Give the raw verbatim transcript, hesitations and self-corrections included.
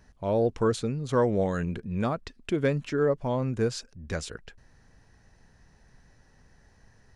All persons are warned not to venture upon this desert.